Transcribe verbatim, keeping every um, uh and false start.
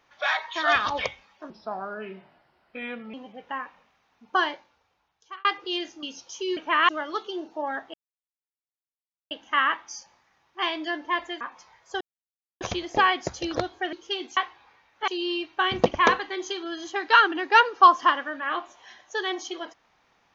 Ow, I'm sorry. Um, with that. But cat is these two cats who are looking for a, a cat, and um, cat says cat. So she decides to look for the kid's cat. She finds the cat, but then she loses her gum, and her gum falls out of her mouth. So then she looks